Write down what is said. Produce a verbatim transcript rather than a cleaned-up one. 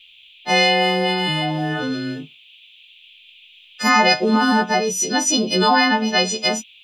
Para uma aparência assim, não é